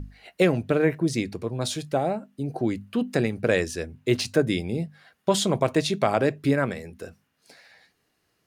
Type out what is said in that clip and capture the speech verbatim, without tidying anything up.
È un prerequisito per una società in cui tutte le imprese e i cittadini possono partecipare pienamente.